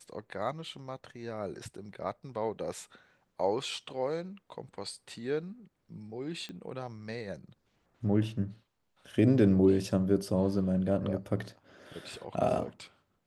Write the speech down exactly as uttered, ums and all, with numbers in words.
organische Material ist im Gartenbau das Ausstreuen, Kompostieren, Mulchen oder Mähen? Mulchen. Rindenmulch haben wir zu Hause in meinen Garten Ja, gepackt. hätte ich auch Ah, gesagt.